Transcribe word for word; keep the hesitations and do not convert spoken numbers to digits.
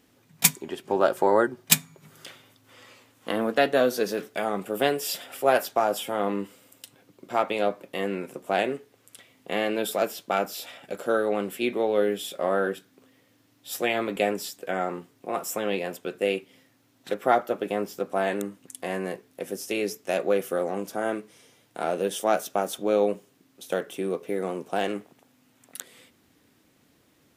You just pull that forward. And what that does is it um, prevents flat spots from popping up in the platen. And those flat spots occur when feed rollers are slammed against, um, well not slammed against, but they, they're propped up against the platen. And it, if it stays that way for a long time, uh, those flat spots will start to appear on the platen.